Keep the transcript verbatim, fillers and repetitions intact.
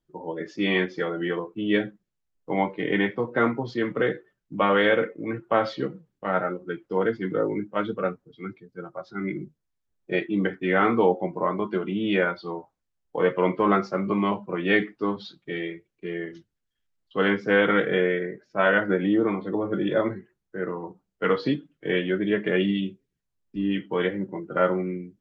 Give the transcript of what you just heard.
o de ciencia o de biología, como que en estos campos siempre va a haber un espacio para los lectores, siempre va a haber un espacio para las personas que se la pasan eh, investigando o comprobando teorías o, o de pronto lanzando nuevos proyectos que, que suelen ser eh, sagas de libros, no sé cómo se le llame, pero, pero sí, eh, yo diría que ahí sí podrías encontrar un,